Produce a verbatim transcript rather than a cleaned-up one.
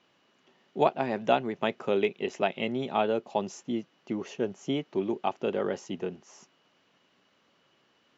what I have done with my colleagues is like any other constituency to look after the residents